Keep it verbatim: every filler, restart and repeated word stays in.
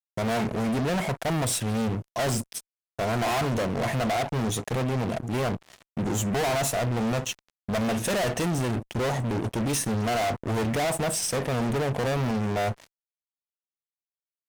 تمام، ويجيب لنا حكام مصريين قصد تمام عمدا، واحنا بعتنا المذكره دي من قبلها باسبوع مثلا قبل الماتش. لما الفرقه تنزل تروح بالاتوبيس للملعب ويرجعوا في نفس الساعه وينزلوا قرار من